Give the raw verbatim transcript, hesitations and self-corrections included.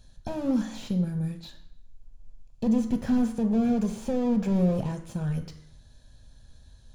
"Oh," she murmured, "it is because the world is so dreary outside."